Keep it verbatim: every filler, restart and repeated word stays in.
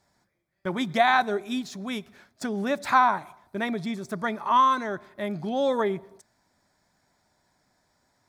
That we gather each week to lift high the name of Jesus, to bring honor and glory